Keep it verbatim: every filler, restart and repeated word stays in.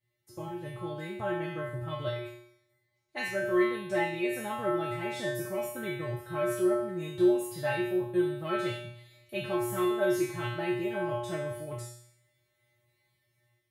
spotted and called in by a member of the public. As referendum day nears, a number of locations across the mid-north coast are opening their doors today for early voting. In Coffs Harbour, those who can't make it on October fourteenth